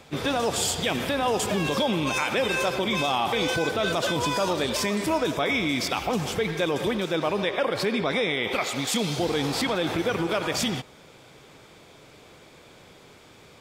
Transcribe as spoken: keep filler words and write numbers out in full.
Antena dos y antena dos punto com, Alerta Tolima, el portal más consultado del centro del país. La fanpage de los dueños del Barón de R C N Ibagué. Transmisión por encima del primer lugar de cinco.